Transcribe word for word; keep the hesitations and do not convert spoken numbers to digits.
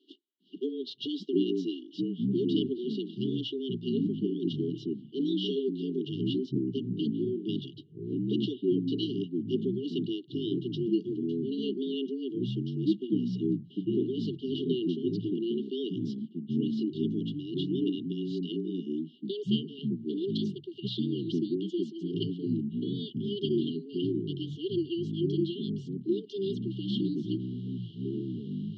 Launch just the right size. Your tell Progressive how much you want to pay for home insurance, and they'll show you coverage options that fit your budget. Get your quote today at Progressive dot com to join the over twenty-eight million drivers who trust Progressive. Progressive Casualty Insurance Company and Affiliates. Price and coverage match limited by state law. I'm Sandra, and I'm just the professional your small business was looking for. But you didn't hire me because you didn't use LinkedIn Jobs. LinkedIn has professionals you...